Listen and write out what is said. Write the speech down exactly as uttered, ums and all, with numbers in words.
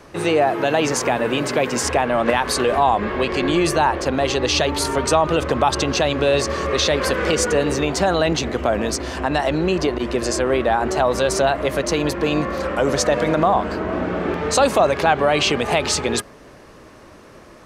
The, uh, the laser scanner, the integrated scanner on the Absolute arm, we can use that to measure the shapes, for example, of combustion chambers, the shapes of pistons and internal engine components, and that immediately gives us a readout and tells us uh, if a team's been overstepping the mark. So far, the collaboration with Hexagon has